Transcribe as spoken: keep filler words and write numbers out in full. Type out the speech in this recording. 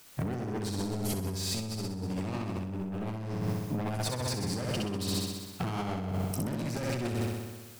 I really look to the Lord for the season beyond. When I talk to executives, um, many executives